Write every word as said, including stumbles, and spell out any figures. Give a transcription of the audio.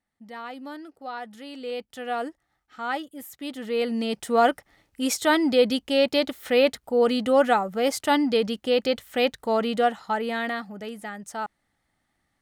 Diamond quadrilateral high speed rail network, eastern dedicated freight corridor र western dedicated freight corridor Haryana हुँदै जान्छ।